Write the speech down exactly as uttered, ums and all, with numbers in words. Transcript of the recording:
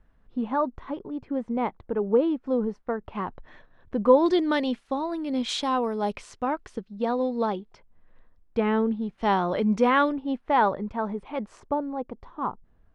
He held tightly to his net, but away flew his fur cap, the golden money falling in a shower like sparks of yellow light. Down he fell, and down he fell, until his head spun like a top.